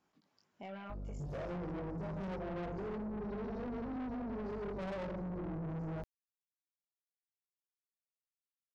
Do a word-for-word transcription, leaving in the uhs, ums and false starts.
È una notte strana.